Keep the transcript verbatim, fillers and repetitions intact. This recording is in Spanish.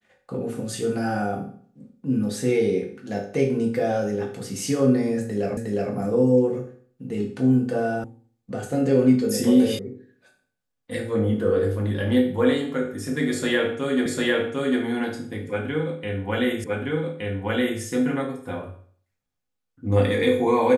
cómo funciona, no sé, la técnica de las posiciones, del, ar- del armador, del punta. Bastante bonito el deporte de Sí, rugby. es bonito, es bonito. A mí el vóley, en part- siento que soy alto, yo soy alto, yo mido un ochenta y cuatro, el vóley cuatro, el vóley siempre me ha costado. No, he, he jugado